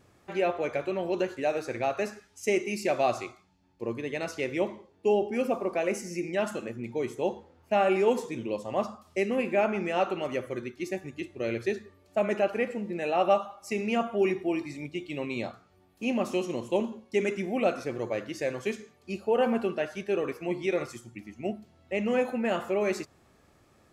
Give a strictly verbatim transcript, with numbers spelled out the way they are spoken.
από εκατόν ογδόντα χιλιάδες εργάτες σε ετήσια βάση. Πρόκειται για ένα σχέδιο το οποίο θα προκαλέσει ζημιά στον εθνικό ιστό, θα αλλοιώσει την γλώσσα μας, ενώ οι γάμοι με άτομα διαφορετικής εθνικής προέλευσης θα μετατρέψουν την Ελλάδα σε μια πολυπολιτισμική κοινωνία. Είμαστε ως γνωστόν και με τη βούλα της Ευρωπαϊκής Ένωσης η χώρα με τον ταχύτερο ρυθμό γύρανσης του πληθυσμού, ενώ έχουμε αθρώες